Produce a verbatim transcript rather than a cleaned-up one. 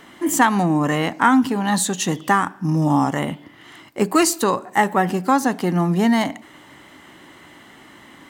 Senza amore anche una società muore, e questo è qualcosa che non viene